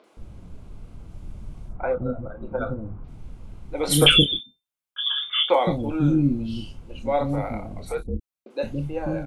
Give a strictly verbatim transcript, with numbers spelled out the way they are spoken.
ايوه ما دي فعلا. لا بس على طول مش مش بعرف اسيطر، الضحك فيها